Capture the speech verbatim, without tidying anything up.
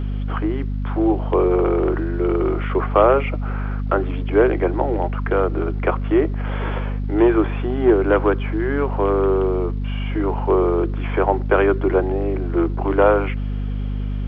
Prix pour euh, le chauffage individuel également, ou en tout cas de, de quartier, mais aussi euh, la voiture, euh, sur euh, différentes périodes de l'année, le brûlage